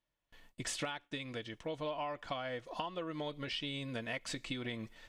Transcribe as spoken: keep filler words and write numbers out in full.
extracting the J Profile archive on the remote machine, then executing